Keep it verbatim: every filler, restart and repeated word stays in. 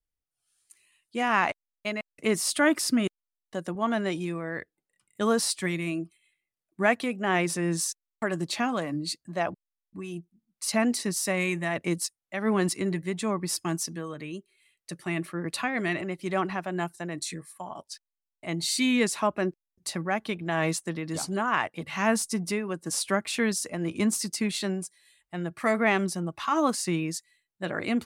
Yeah, and it it strikes me that the woman that you were illustrating recognizes part of the challenge that we tend to say that it's everyone's individual responsibility to plan for retirement. And if you don't have enough, then it's your fault. And she is helping to recognize that it Yeah. is not. It has to do with the structures and the institutions and the programs and the policies that are in